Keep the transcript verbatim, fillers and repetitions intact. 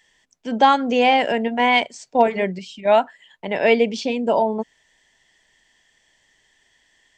Dan diye önüme spoiler düşüyor. Hani öyle bir şeyin de olması